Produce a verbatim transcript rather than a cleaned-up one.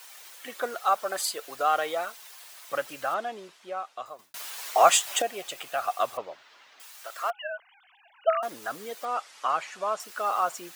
Electrical आपणस्य उदारया प्रतिदाननीत्या अहम् आश्चर्यचकितः अभवम्। तथा च नम्यता आश्वासिका आसीत्।